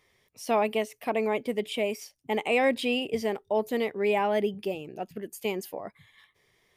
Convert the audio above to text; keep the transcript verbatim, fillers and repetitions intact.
So I guess cutting right to the chase, an A R G is an alternate reality game. That's what it stands for.